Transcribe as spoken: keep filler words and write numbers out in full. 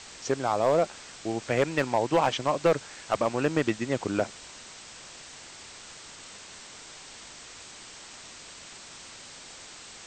ارسم لي على ورق وفهمني الموضوع عشان اقدر ابقى ملم بالدنيا كلها.